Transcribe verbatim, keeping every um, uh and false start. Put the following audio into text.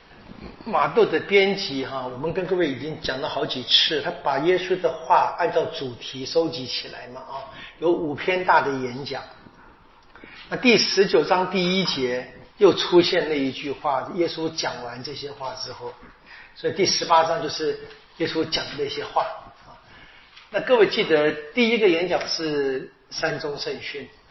马窦的编辑哈，我们跟各位已经讲了好几次，他把耶稣的话按照主题收集起来嘛啊，有五篇大的演讲。那第十九章第一节又出现那一句话，耶稣讲完这些话之后，所以第十八章就是耶稣讲的那些话啊。那各位记得第一个演讲是山中圣训，